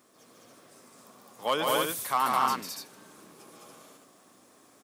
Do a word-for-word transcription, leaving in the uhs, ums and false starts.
Rolf Kahn.